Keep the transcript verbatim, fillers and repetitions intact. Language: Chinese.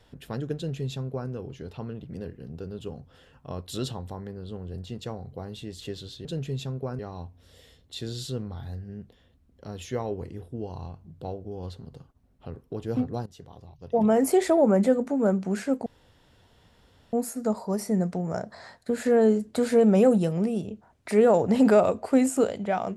反正就跟证券相关的，我觉得他们里面的人的那种呃职场方面的这种人际交往关系，其实是证券相关要其实是蛮呃需要维护啊，包括什么的，很我觉得很乱七八糟的。我们其实我们这个部门不是公公司的核心的部门，就是就是没有盈利，只有那个亏损这样。